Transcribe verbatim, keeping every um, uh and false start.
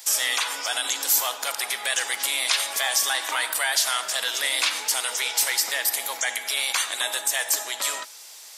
But I need to fuck up to get better again. Fast life might crash, I'm pedaling. Trying to retrace steps, can't go back again. Another tattoo with you.